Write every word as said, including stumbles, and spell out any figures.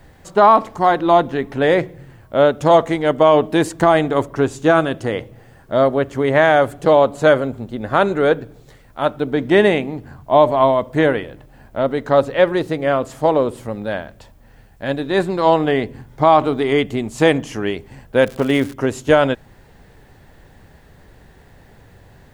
Start quite logically uh, talking about this kind of Christianity, uh, which we have toward seventeen hundred at the beginning of our period, uh, because everything else follows from that. And it isn't only part of the eighteenth century that believed Christianity.